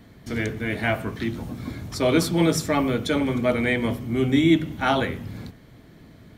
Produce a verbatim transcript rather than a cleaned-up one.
that they, they have for people. So this one is from a gentleman by the name of Munib Ali.